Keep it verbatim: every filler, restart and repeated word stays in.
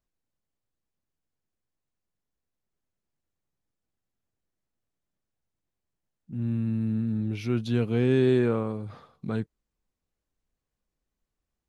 Hmm, je dirais, euh, bah,